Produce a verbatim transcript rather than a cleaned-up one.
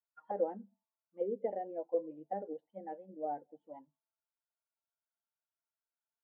Azaroan, Mediterraneoko militar guztien agindua hartu zuen.